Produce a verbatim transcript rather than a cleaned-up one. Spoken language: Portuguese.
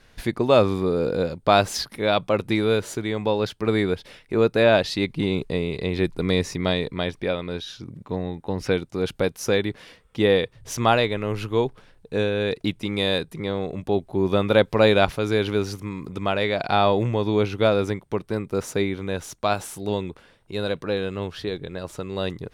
dificuldade de uh, passes que à partida seriam bolas perdidas. Eu até acho, e aqui em, em jeito também assim mais, mais de piada, mas com, com certo aspecto sério, que é, se Marega não jogou uh, e tinha, tinha um pouco de André Pereira a fazer às vezes de, de Marega, há uma ou duas jogadas em que o Porto tenta sair nesse passe longo e André Pereira não chega, Nelson Lanho